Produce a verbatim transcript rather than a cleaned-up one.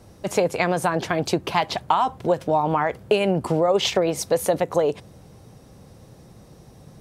I'd say it's Amazon trying to catch up with Walmart in groceries specifically.